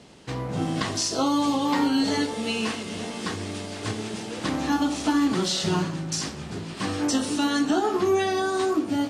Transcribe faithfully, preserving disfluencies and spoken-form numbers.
So let me have a final shot to find the realm that